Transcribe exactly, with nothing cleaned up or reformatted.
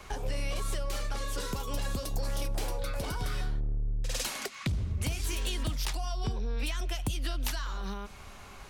А ты весело танцуй под музыку хип-хоп. Дети идут в школу, пьянка идет в зал.